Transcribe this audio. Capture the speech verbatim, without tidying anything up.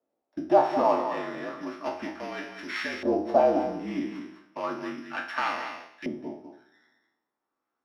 The Buffalo area was occupied for several thousand years by the Atara people.